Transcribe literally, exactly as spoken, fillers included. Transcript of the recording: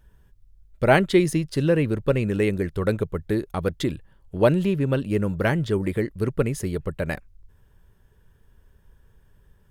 Franchise சில்லறை விற்பனை நிலையங்கள் தொடங்கப்பட்டு அவற்றில் ஒன்லி விமல் எனும் பிராண்ட் ஜவுளிகள் விற்பனை செய்யப்பட்டன.